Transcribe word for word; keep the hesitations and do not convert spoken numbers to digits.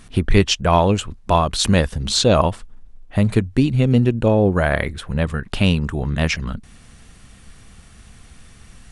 He pitched dollars with Bob Smith himself and could beat him into doll rags whenever it came to a measurement.